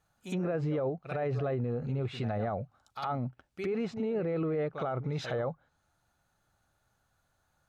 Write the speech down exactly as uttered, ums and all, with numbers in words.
इंराजियाव रायज्लायनो नेवसिनायाव आं पेरिसनि रेलवे क्लार्कनि सायाव